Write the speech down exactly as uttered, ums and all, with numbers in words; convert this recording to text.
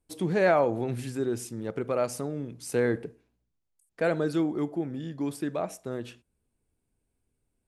real, vamos dizer assim, a preparação certa. Cara, mas eu, eu comi e gostei bastante.